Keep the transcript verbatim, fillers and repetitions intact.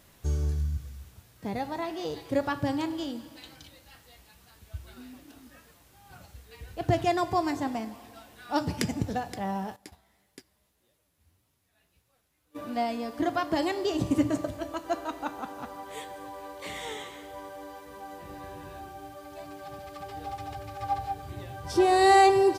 Barep ora iki, grup abangan iki. Ya bagian opo Mas sampean? Oh, bagian delok tok. Nah, ya grup abangan iki gitu. Janji